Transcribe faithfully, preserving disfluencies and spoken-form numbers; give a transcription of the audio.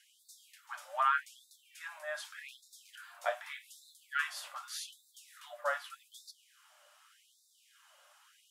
With what I in this video, I paid the price for the full price for the